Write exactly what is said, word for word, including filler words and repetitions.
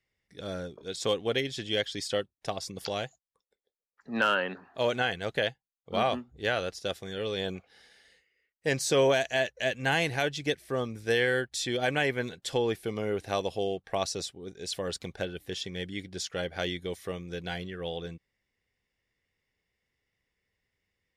Uh, so at what age did you actually start tossing the fly? Nine. Oh, at nine. Okay. Wow. Mm-hmm. Yeah, that's definitely early. And and so at, at, at nine, how did you get from there to, I'm not even totally familiar with how the whole process with, as far as competitive fishing. Maybe you could describe how you go from the nine-year-old and